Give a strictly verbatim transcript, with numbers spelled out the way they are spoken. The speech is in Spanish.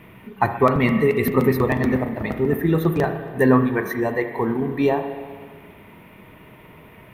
Actualmente es profesora en el Departamento de Filosofía de la Universidad de Columbia.